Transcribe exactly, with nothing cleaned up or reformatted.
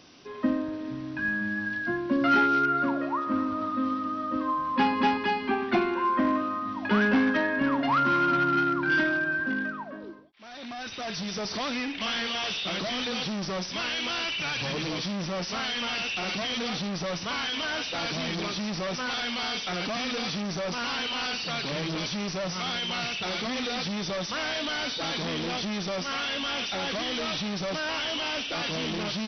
Jesus, call him my master, call him Jesus, my master, call him Jesus, my master, call him Jesus, my master, call him Jesus, my master, call him Jesus, my master, call him Jesus, my master, call him Jesus, my master, call him Jesus, my master, call him Jesus, my master, call him Jesus.